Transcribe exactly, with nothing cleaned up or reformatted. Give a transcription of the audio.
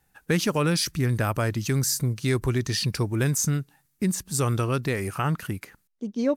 Welche Rolle spielen dabei die jüngsten geopolitischen Turbulenzen, insbesondere der Iran-Krieg? Die